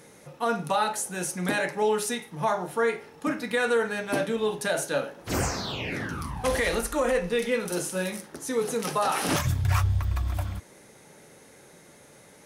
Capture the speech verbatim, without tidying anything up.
unbox this pneumatic roller seat from Harbor Freight, put it together, and then uh, do a little test of it. Okay, let's go ahead and dig into this thing, see what's in the box.